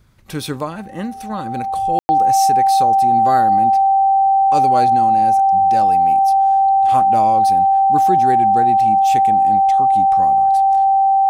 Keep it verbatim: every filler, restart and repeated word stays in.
To survive and thrive in a cold, acidic, salty environment, otherwise known as deli meats, hot dogs, and refrigerated ready-to-eat chicken and turkey products.